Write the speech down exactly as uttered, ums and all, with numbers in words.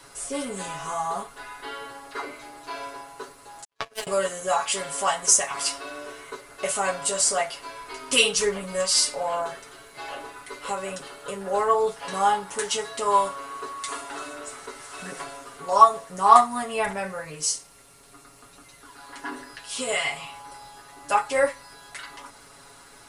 City Hall. I'm gonna go to the doctor and find this out. If I'm just like daydreaming this or having immortal, non-projectile, long, non-linear memories. Okay. Doctor?